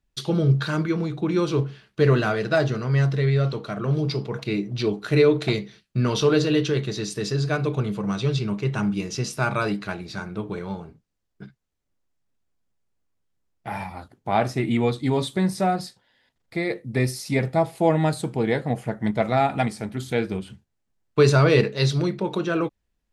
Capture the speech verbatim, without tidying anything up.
Es como un cambio muy curioso, pero la verdad yo no me he atrevido a tocarlo mucho porque yo creo que no solo es el hecho de que se esté sesgando con información, sino que también se está radicalizando, huevón. Ah, parce, ¿y vos, y vos pensás que de cierta forma esto podría como fragmentar la, la amistad entre ustedes dos? Pues a ver, es muy poco ya lo